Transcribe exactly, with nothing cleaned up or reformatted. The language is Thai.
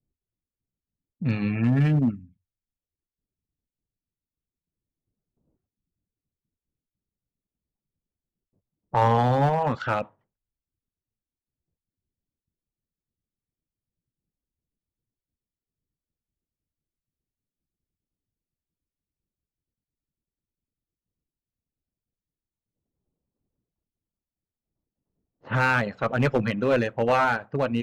อืมอ๋อครับใช่ครับอันนี้ผมเห็นด้วยเลยเพราะว่าทุกวันนี้